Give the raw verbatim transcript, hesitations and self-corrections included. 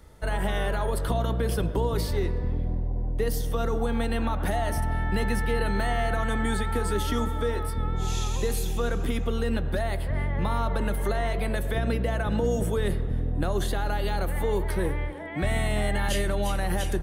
I had, I was caught up in some bullshit. This for the women in my past. Niggas getting mad on the music cause the shoe fits. This is for the people in the back. Mob and the flag and the family that I move with. No shot, I got a full clip. Man, I didn't wanna have to